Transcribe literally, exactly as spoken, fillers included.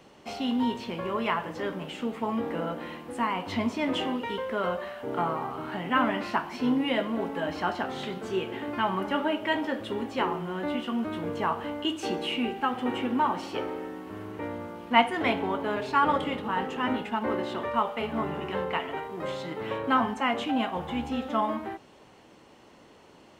细腻且优雅的这个美术风格，在呈现出一个呃很让人赏心悦目的小小世界。那我们就会跟着主角呢，剧中的主角一起去到处去冒险。来自美国的沙漏剧团《穿你穿过的手套》背后有一个很感人的故事。那我们在去年偶剧季中。